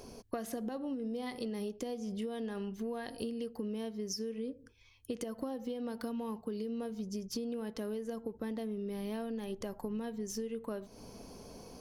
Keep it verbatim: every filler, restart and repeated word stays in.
Kwa sababu mimea inahitaji jua na mvua ili kumea vizuri, itakuwa vyema kama wakulima vijijini wataweza kupanda mimea yao na itakomaa vizuri kwa